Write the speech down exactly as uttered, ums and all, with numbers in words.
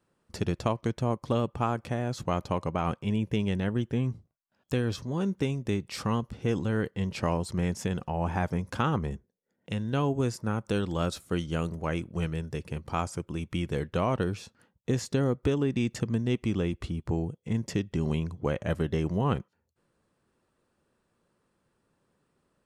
to the Talk the Talk Club podcast, where I talk about anything and everything. There's one thing that Trump, Hitler, and Charles Manson all have in common. And no, it's not their lust for young white women that can possibly be their daughters. It's their ability to manipulate people into doing whatever they want.